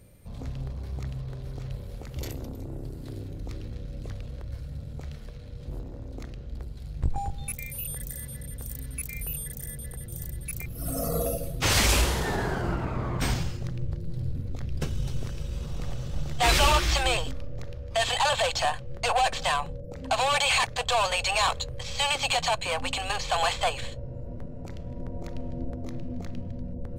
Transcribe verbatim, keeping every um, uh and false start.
It works now. I've already hacked the door leading out. As soon as you get up here, we can move somewhere safe.